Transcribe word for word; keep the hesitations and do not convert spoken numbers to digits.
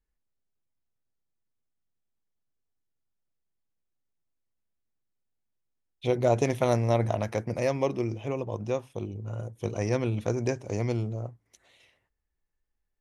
شجعتني فعلا ان انا ارجع. انا كانت من ايام برضو الحلوه اللي بقضيها في ال... في الايام اللي فاتت ديت، ايام ال...